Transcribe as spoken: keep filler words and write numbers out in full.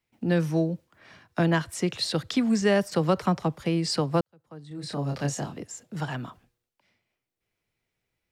ne vaut un article sur qui vous êtes, sur votre entreprise, sur votre produit ou sur votre service. Vraiment.